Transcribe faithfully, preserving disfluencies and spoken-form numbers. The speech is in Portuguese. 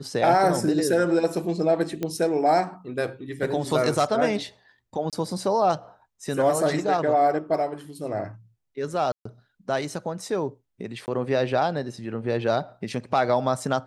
certo? Ah, Não, se o beleza. cérebro dela só funcionava tipo um celular, ainda É diferente como se da fosse, velocidade. exatamente, como se fosse um celular. Se Senão ela ela saísse daquela desligava. área, parava de funcionar. Exato. Daí isso aconteceu. Eles foram viajar, né? Decidiram viajar. Eles tinham que pagar uma assinatura